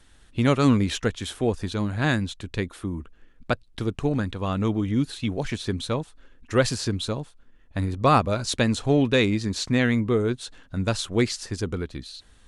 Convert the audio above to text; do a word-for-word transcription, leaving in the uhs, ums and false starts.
He not only stretches forth his own hands to take food, but to the torment of our noble youths he washes himself, dresses himself, and his barber spends whole days in snaring birds, and thus wastes his abilities.